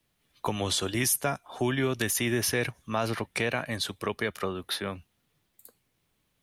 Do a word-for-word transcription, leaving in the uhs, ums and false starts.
Como solista, Julio decide ser más rockera en su propia producción.